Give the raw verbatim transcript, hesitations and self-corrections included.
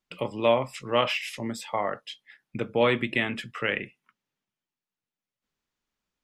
of love rushed from his heart, and the boy began to pray.